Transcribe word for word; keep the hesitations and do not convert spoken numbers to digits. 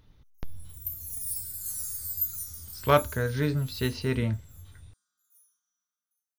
Сладкая жизнь все серии.